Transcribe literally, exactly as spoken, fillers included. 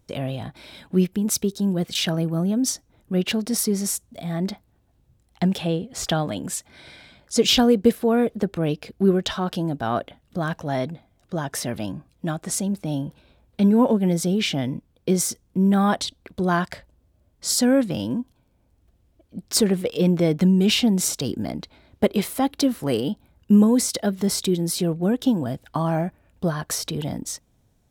area. We've been speaking with Shelley Williams, Rachel D'Souza, and M K Stallings. So Shelley, before the break, we were talking about black lead, black serving, not the same thing. And your organization is not black serving sort of in the, the mission statement, but effectively, most of the students you're working with are black students.